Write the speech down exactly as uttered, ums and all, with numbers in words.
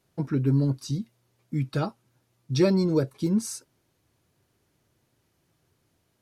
Le temple de Monty, Utah, Janine Watkins